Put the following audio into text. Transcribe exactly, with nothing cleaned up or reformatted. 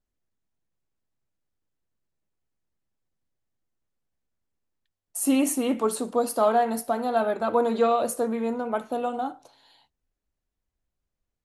Sí, sí, por supuesto. Ahora en España, la verdad, bueno, yo estoy viviendo en Barcelona.